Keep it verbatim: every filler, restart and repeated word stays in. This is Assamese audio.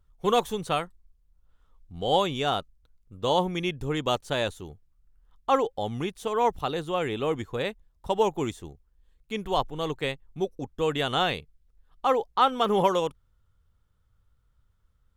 শুনকচোন ছাৰ, মই ইয়াত দহ মিনিট ধৰি বাট চাই আছো আৰু অমৃতসৰৰ ফালে যোৱা ৰে'লৰ বিষয়ে খবৰ কৰিছো, কিন্তু আপোনালোকে মোক উত্তৰ দিয়া নাই আৰু আন মানুহৰ লগত